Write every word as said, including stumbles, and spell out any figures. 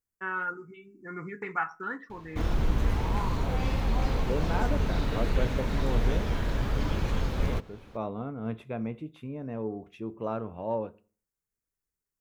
Ah, no Rio, no Rio tem bastante rodeio. Não tem nada, cara. Acho que vai ficar se mover. Tô te falando, antigamente tinha, né? O tio Claro Hall aqui.